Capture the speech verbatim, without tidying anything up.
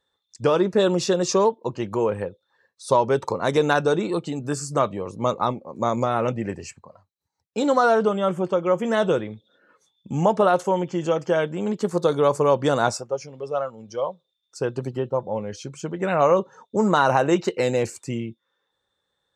داری پرمیشنشو اوکی گو اهد ثابت کن، اگه نداری اوکی this is not yours، من من, من الان دیلیتش میکنم. اینو ما در دنیای فوتوگرافی نداریم. ما پلتفرمی که ایجاد کردیم اینه که فوتوگرافرها بیان اسستاشونو بذارن اونجا، سرتیفیکیت آف اونرشیپشو بگیرن. حالا اون مرحله‌ای که ان اف تی